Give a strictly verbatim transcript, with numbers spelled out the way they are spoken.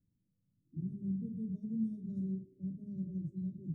మన ఎంపీ బాబు నాయక్ గారు కడప నగర